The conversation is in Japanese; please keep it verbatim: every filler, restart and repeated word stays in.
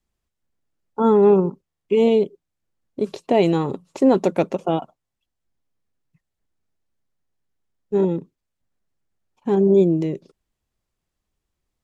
うんうん。えー、行きたいな。チナとかとさ、うん、さんにんで。